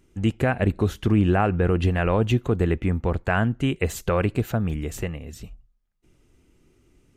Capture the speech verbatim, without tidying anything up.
Dica ricostruì l'albero genealogico delle più importanti e storiche famiglie senesi.